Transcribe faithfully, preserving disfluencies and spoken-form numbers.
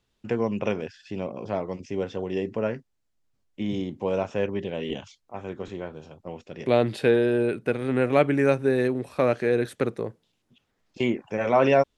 con redes, sino, o sea, con ciberseguridad y por ahí, y poder hacer virguerías, hacer cositas de esas, me gustaría. Plan, ser- tener la habilidad de un hacker experto. Sí, tener la habilidad